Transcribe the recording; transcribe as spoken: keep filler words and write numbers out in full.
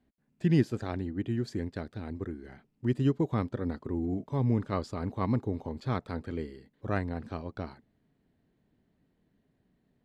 ที่นี่สถานีวิทยุเสียงจากทหารเรือวิทยุเพื่อความตระหนักรู้ข้อมูลข่าวสารความมั่นคงของชาติทางทะเลรายงานข่าวอากาศ